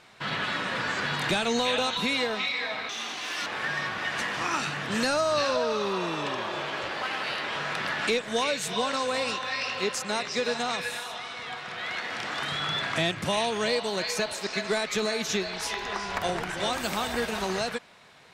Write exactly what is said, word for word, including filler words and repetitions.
Got to load up here. No. It was one oh eight. It's not good enough. And Paul Rabil accepts the congratulations of one hundred eleven.